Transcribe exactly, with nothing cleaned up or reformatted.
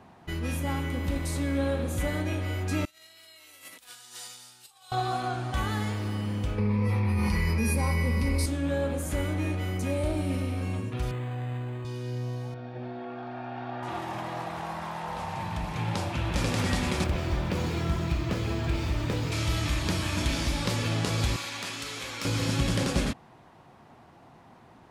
was like a picture of a sunny day. Was like a picture of a sunny day.